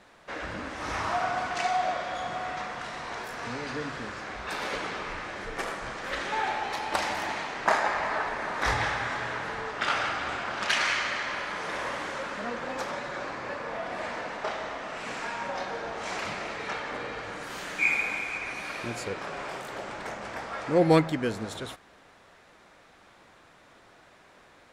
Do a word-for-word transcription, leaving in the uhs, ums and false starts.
That's it. No monkey business, just